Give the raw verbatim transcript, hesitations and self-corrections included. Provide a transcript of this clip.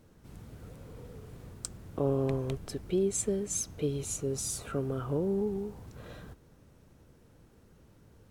All to pieces, pieces from a whole.